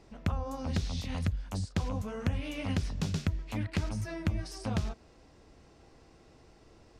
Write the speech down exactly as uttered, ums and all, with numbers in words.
All this shit is overrated. Here comes the new stuff.